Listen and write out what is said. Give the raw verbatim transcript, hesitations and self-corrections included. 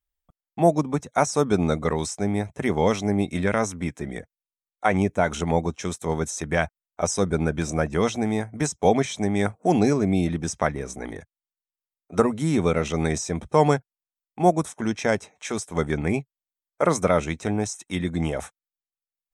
могут быть особенно грустными, тревожными или разбитыми. Они также могут чувствовать себя особенно безнадежными, беспомощными, унылыми или бесполезными. Другие выраженные симптомы могут включать чувство вины, раздражительность или гнев.